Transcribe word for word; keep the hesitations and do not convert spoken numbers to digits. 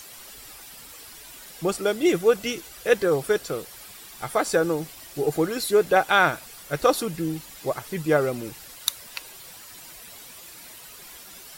Muslimifo di Eid Fitr afahyɛ no wɔ Oforisuo da a ɛtɔ so du wɔ afe biara mu.